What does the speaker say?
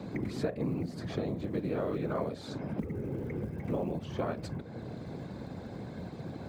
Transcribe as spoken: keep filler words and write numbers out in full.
Give me settings to change your video, you know, it's normal shite.